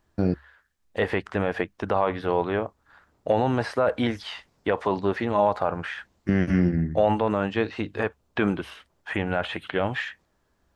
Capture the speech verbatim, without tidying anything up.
Evet. Efektli efekti daha güzel oluyor. Onun mesela ilk yapıldığı film Avatar'mış. Hmm. Ondan önce hi- hep dümdüz filmler çekiliyormuş.